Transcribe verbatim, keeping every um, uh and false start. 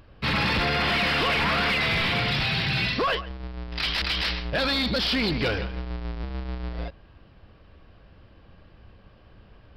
Heavy machine gun.